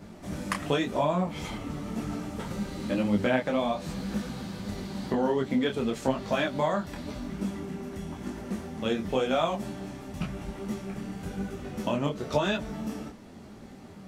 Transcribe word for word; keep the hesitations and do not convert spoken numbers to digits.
Plate off, and then we back it off to where we can get to the front clamp bar. Lay the plate out, unhook the clamp,